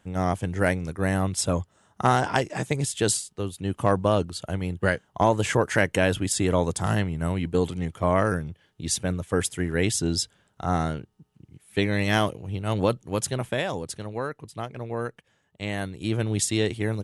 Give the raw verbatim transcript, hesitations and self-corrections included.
off and dragging the ground. So uh, I, I think it's just those new car bugs. I mean, right. all the short track guys, we see it all the time. You know, you build a new car and you spend the first three races uh, figuring out, you know, what what's going to fail, what's going to work, what's not going to work. And even we see it here in the